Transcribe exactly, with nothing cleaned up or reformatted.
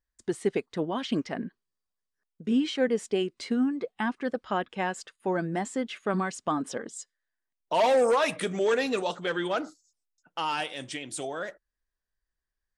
specific to Washington. Be sure to stay tuned after the podcast for a message from our sponsors. All right, good morning and welcome everyone. I am James Orr.